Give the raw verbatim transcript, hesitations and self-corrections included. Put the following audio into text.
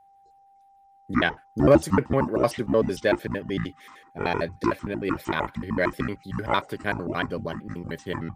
Yeah, no, that's a good point. Roster build is definitely, uh, definitely a factor here. I think you have to kind of ride the lightning with him